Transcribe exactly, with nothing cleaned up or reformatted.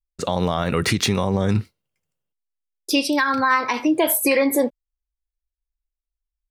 online or teaching online? Teaching online, I think that students and